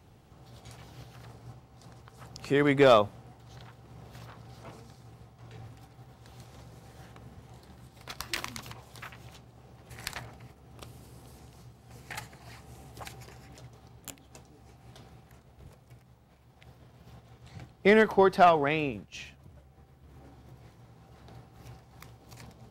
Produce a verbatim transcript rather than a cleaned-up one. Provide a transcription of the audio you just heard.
Here we go. Interquartile range.